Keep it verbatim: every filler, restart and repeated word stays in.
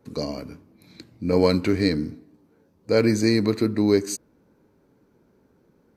God. Now unto him that is able to do exceedingly